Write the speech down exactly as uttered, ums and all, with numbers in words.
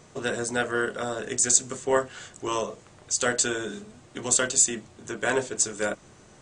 that has never uh, existed before will start to we'll start to see the benefits of that.